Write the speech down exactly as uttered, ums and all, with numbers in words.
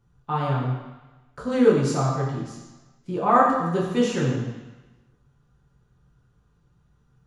Ion: clearly, Socrates, the art of the fisherman.